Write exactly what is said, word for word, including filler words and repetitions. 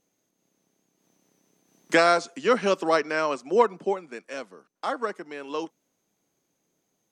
Guys, your health right now is more important than ever. I recommend low